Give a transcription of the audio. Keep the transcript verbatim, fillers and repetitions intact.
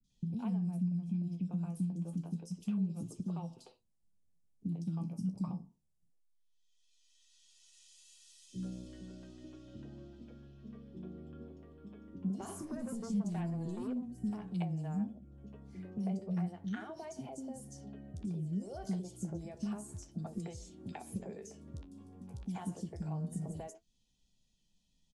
Die allermeisten Menschen nicht bereit sind, das dafür zu tun, was es braucht, den Traum zu bekommen. Was würde sich in deinem Leben verändern, wenn du eine Arbeit hättest, die wirklich zu dir passt und dich erfüllt? Herzlich willkommen zum Selbst